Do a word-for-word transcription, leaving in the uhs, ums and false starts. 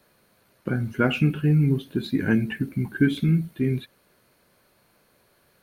Beim Flaschendrehen musste sie einen Typen küssen, den sie